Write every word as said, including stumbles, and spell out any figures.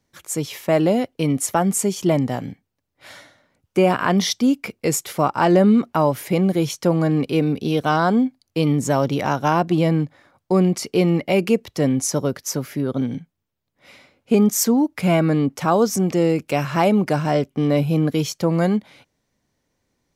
achtzig Fälle in zwanzig Ländern. Der Anstieg ist vor allem auf Hinrichtungen im Iran, in Saudi-Arabien und in Ägypten zurückzuführen. Hinzu kämen tausende geheim gehaltene Hinrichtungen